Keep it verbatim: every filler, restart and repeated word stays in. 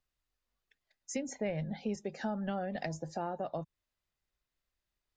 Since then, he has become known as the father of